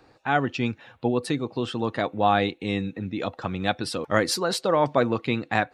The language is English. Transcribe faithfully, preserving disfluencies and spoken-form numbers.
averaging, but we'll take a closer look at why in, in the upcoming episode. All right, so let's start off by looking at